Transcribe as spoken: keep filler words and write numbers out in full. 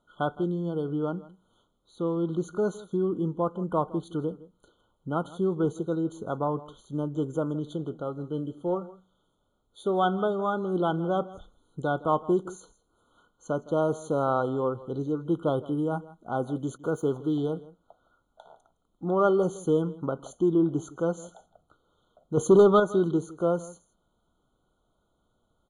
Happy New Year everyone. So we'll discuss few important topics today. Not few, basically it's about Synergy Examination twenty twenty-four. So one by one we'll unwrap the topics such as uh, your eligibility criteria, as we discuss every year. More or less same, but still we'll discuss. The syllabus we'll discuss.